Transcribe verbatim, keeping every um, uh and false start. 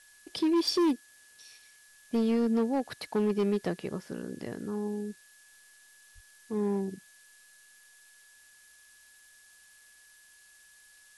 厳しいっていうのを口コミで見た気がするんだよな。うん。